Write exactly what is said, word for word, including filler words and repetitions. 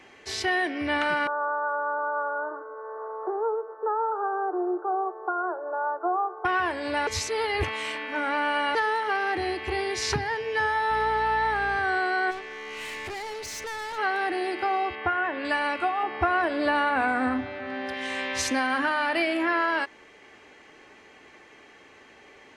Shana. Hare Krishna, Krishna Hare Gopala, Gopala, Krishna Hare Hare.